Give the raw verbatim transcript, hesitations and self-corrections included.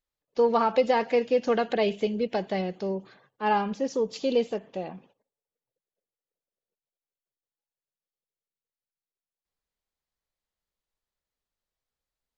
तो वहां पे जाकर के थोड़ा प्राइसिंग भी पता है, तो आराम से सोच के ले सकते हैं।